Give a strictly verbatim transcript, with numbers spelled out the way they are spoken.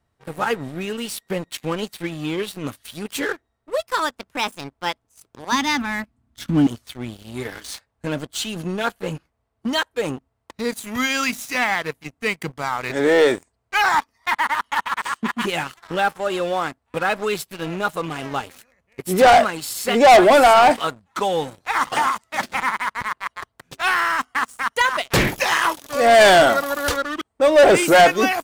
Have I really spent twenty-three years in the future? We call it the present, but whatever. twenty-three years, and I've achieved nothing. Nothing! It's really sad if you think about it. It is. Yeah, laugh all you want, but I've wasted enough of my life. It's you time got, I set you got one eye. a goal. Stop it! Yeah! Don't let us slap you.